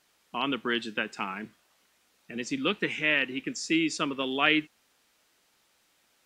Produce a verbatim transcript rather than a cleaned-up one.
on the bridge at that time. And as he looked ahead, he can see some of the light